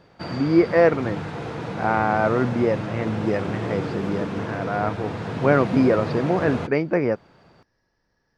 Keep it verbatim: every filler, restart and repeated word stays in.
Viernes. Claro, el viernes, el viernes, ese viernes, carajo. Bueno, pilla, lo hacemos el treinta que ya